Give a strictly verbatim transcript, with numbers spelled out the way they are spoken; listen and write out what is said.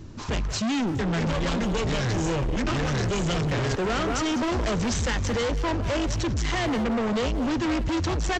affect you. You don't want to go back to work. You don't want to go back to work. The Roundtable every Saturday from eight to ten in the morning with a repeat on Sunday.